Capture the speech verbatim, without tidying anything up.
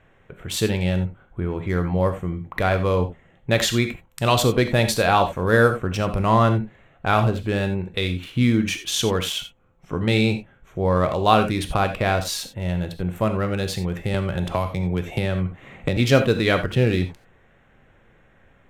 for sitting in. We will hear more from Guyvo next week. And also a big thanks to Al Ferrer for jumping on. Al has been a huge source for me for a lot of these podcasts, and it's been fun reminiscing with him and talking with him. And he jumped at the opportunity